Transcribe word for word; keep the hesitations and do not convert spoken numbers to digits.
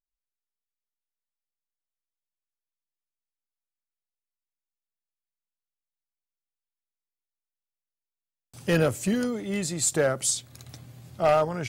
In a few easy steps, uh, I want to